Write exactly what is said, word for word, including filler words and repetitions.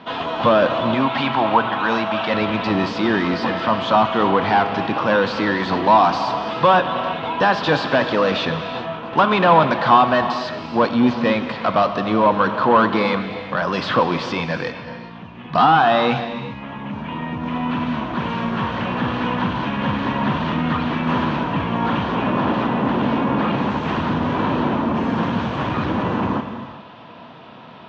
but new people wouldn't really be getting into the series, and From Software would have to declare a series a loss. But that's just speculation. Let me know in the comments what you think about the new Armored Core game, or at least what we've seen of it. Bye!